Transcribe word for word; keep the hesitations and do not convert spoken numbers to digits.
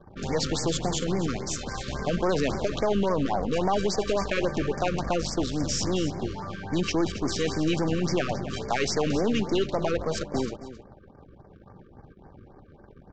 E as pessoas consomem mais. Então, por exemplo, qual que é o normal? O normal é você ter uma carga tributária na casa dos seus vinte e cinco por cento, vinte e oito por cento em nível mundial. Tá? Esse é o mundo inteiro que trabalha com essa curva.